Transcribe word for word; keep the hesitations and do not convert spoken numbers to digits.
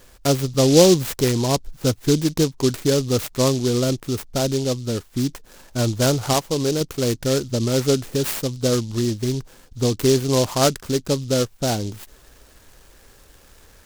As the wolves came up, the fugitive could hear the strong, relentless padding of their feet, and then, half a minute later, the measured hiss of their breathing, the occasional hard click of their fangs.